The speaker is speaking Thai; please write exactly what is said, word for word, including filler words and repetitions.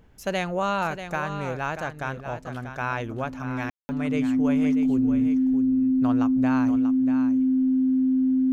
แสดงว่าการเหนื่อยล้าจากการออกกำลังกายหรือว่าทำงานไม่ได้ช่วยให้คุณนอนหลับได้